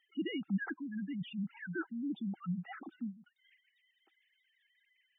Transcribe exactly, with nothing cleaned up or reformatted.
Today's medical innovation, the future of vaccines.